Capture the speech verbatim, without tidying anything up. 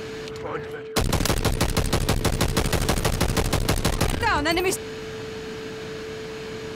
Down, enemy.